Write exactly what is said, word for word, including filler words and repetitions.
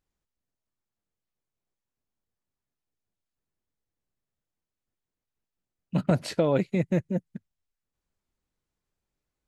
अच्छा भाई।